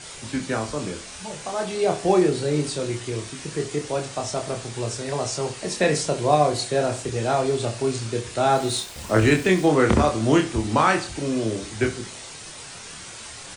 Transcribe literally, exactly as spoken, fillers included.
O que tem relação mesmo. Bom, falar de apoios aí, senhor Liqueu, o que, que o P T pode passar para a população em relação à esfera estadual, à esfera federal e os apoios dos deputados? A gente tem conversado muito mais com o deputado.